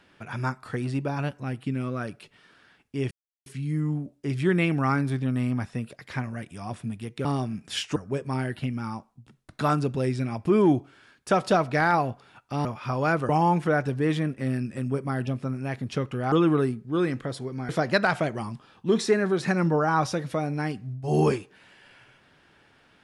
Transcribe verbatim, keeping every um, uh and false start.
but I'm not crazy about it. Like, you know, like if, if you, if your name rhymes with your name, I think I kind of write you off from the get go. Um, Whitmire came out, guns a-blazing. Abu, tough, tough gal. Uh, however, wrong for that division, and, and Whitmire jumped on the neck and choked her out. Really, really, really impressed with Whitmire. If I get that fight wrong, Luke Sanders versus Renan Barão, second fight of the night. Boy,